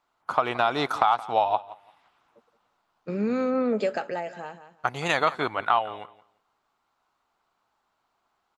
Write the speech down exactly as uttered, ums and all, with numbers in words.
culinary class war อืมเกี่ยวกับอะไรคะอันนี้เนี่ยก็คือเหมือนเอา